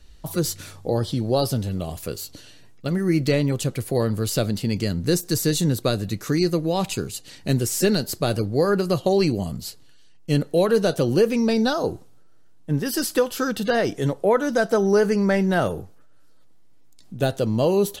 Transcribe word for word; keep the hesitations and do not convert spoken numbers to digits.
office or he wasn't in office. Let me read Daniel chapter four and verse seventeen again. This decision is by the decree of the watchers, and the sentence by the word of the holy ones, in order that the living may know. And this is still true today. In order that the living may know that the Most